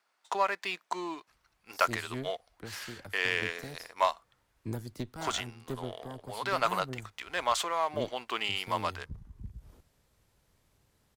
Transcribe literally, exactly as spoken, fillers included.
救われていくんだけれども、えー、まあ個人のものではなくなっていくっていうね、まあそれはもう本当に今まで